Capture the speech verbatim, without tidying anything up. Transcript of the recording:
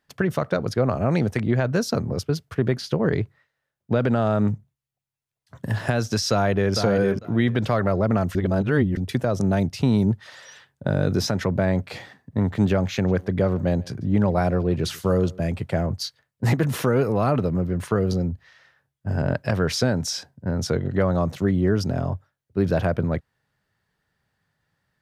It's pretty fucked up what's going on. I don't even think you had this on the list, but it's a pretty big story. Lebanon has decided, decided so we've been talking about Lebanon for the good in two thousand nineteen, uh, the central bank, in conjunction with the government, unilaterally just froze bank accounts. They've been frozen, a lot of them have been frozen uh, ever since. And so going on three years now. I believe that happened like